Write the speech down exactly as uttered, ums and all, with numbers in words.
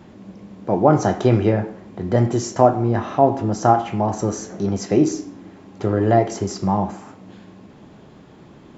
But once I came here, the dentist taught me how to massage muscles in his face to relax his mouth.